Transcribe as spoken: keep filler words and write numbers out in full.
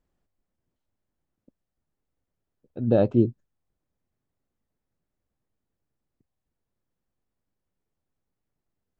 ده اكيد.